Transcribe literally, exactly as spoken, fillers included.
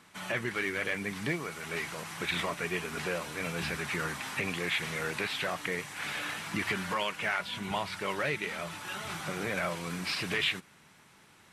Everybody who had anything to do with illegal, which is what they did in the bill. You know, they said if you're English and you're a disc jockey, you can broadcast from Moscow radio, you know, and sedition.